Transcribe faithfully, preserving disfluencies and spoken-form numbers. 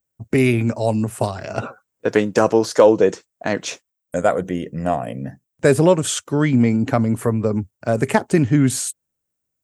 being on fire. They're being double scolded. Ouch. Uh, that would be nine. There's a lot of screaming coming from them. Uh, the captain, who's